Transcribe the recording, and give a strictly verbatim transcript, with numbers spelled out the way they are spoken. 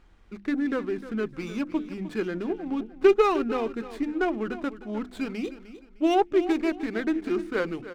బాల్కనీలో వేసిన బియ్యపు గింజలను ముద్దుగా ఉన్న ఒక చిన్న ఉడత కూర్చుని ఓపికగా తినడం చూశాను.